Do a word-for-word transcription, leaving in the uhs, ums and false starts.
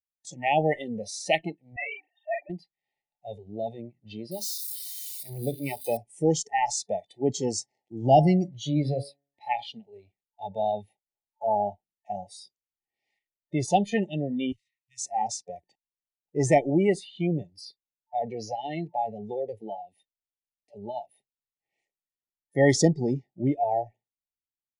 So now we're in the second main segment of loving Jesus, and we're looking at the first aspect, which is loving Jesus passionately above all else. The assumption underneath this aspect is that we as humans are designed by the Lord of love to love. Very simply, we are